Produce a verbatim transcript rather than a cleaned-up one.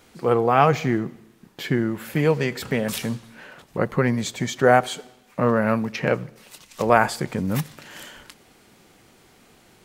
that allows you to feel the expansion by putting these two straps around, which have elastic in them.